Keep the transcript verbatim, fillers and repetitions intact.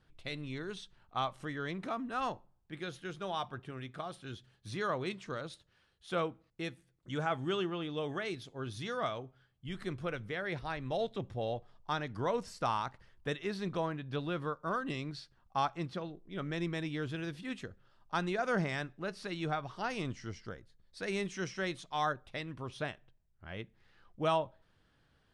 ten years uh, for your income? No, because there's no opportunity cost. There's zero interest. So if you have really, really low rates or zero, you can put a very high multiple on a growth stock that isn't going to deliver earnings uh, until, you know, many, many years into the future. On the other hand, let's say you have high interest rates. Say interest rates are ten percent, right? Well,